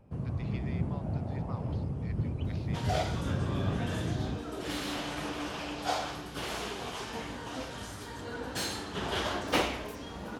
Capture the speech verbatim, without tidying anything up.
Ydy hi ddim ond yn dydd mawr, dwi'n gallu...